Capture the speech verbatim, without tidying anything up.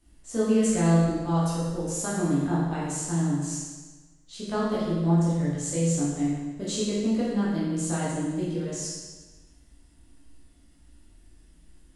Sylvia's galloping thoughts were pulled suddenly up by his silence. She felt that he wanted her to say something, but she could think of nothing besides ambiguous